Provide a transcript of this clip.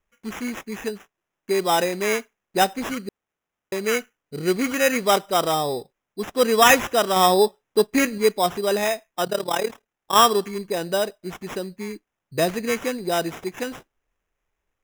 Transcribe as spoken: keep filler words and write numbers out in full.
किसी स्पीशीज के बारे में या किसी बारे में रिविजनरी वर्क कर रहा हो, उसको रिवाइज कर रहा हो, तो फिर ये पॉसिबल है। अदरवाइज आम रूटीन के अंदर इस किस्म की डेजिग्नेशन या रिस्ट्रिक्शंस